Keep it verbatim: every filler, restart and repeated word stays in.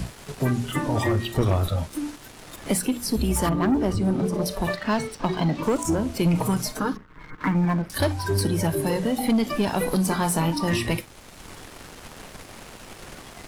und auch als Berater. Es gibt zu dieser Langversion unseres Podcasts auch eine kurze, den Kurzpart. Ein Manuskript zu dieser Folge findet ihr auf unserer Seite Spekt